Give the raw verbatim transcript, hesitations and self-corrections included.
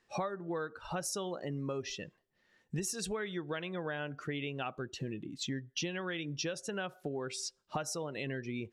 hard work, hustle, and motion. This is where you're running around creating opportunities. You're generating just enough force, hustle, and energy